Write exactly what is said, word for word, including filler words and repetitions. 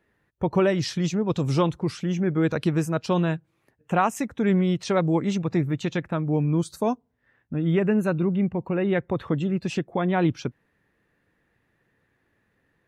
po kolei szliśmy, bo to w rządku szliśmy, były takie wyznaczone trasy, którymi trzeba było iść, bo tych wycieczek tam było mnóstwo. No i jeden za drugim po kolei, jak podchodzili, to się kłaniali przed